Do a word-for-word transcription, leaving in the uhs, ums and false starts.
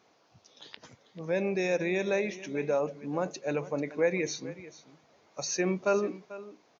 When they are realized without much allophonic variation, a simple